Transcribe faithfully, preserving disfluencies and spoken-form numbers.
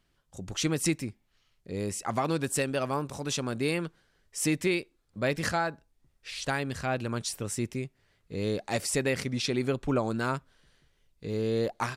אנחנו פוגשים את סיטי. עברנו את דצמבר, עברנו את החודש המדהים, סיטי, בית אחד, שתיים אחד למנצ'סטר סיטי, ההפסד היחידי של ליברפול העונה,